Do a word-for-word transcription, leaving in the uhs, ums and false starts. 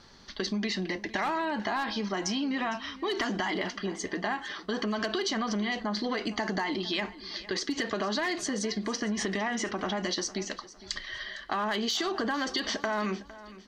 То есть мы пишем для Петра, Дарьи, Владимира, ну и так далее, в принципе, да. Вот это многоточие, оно заменяет нам слово «и так далее». То есть список продолжается, здесь мы просто не собираемся продолжать дальше список. А еще, когда у нас идет...